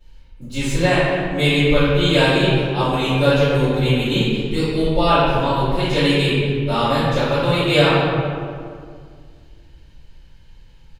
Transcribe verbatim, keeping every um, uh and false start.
जिसलै मेरी भतरीआ गी अमरीका च नौकरी मिली ते ओह् भारत थमां उत्थै चली गेई तां में चकत होई गेआ।